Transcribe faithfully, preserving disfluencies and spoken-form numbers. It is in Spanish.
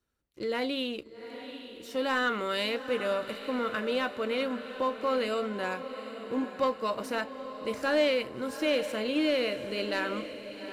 Lali, yo la amo, ¿eh? Pero es como, amiga, poner un poco de onda. Un poco, o sea, deja de, no sé, salí de, de la